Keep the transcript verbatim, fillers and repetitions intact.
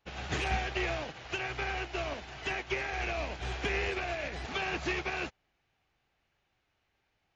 ¡Genio! ¡Tremendo! ¡Te quiero! ¡Vive! ¡Messi, Messi!